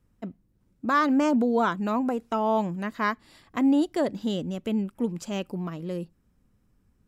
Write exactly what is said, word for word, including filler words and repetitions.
บ้านแม่บัวน้องใบตองนะคะอันนี้เกิดเหตุเนี่ยเป็นกลุ่มแชร์กลุ่มใหม่เลย